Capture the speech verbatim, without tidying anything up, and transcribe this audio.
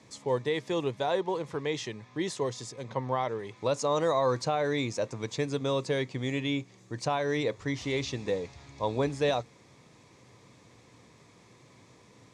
For a day filled with valuable information, resources, and camaraderie. Let's honor our retirees at the Vicenza Military Community Retiree Appreciation Day on Wednesday, October